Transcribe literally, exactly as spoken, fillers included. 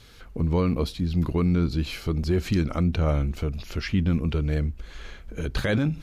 und wollen aus diesem Grunde sich von sehr vielen Anteilen von verschiedenen Unternehmen äh, trennen.